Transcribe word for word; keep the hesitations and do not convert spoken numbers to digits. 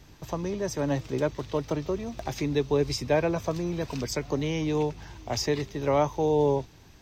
Las familias se van a desplegar por todo el territorio a fin de poder visitar a las familias, conversar con ellos, hacer este trabajo